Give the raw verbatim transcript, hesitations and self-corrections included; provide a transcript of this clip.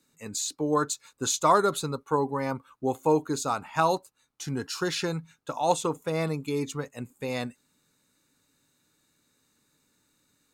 and sports. The startups in the program will focus on health to nutrition to also fan engagement and fan